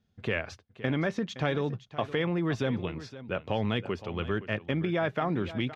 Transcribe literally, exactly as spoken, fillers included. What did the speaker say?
And a message titled A Family Resemblance that Paul Naik was delivered at M B I Founders Week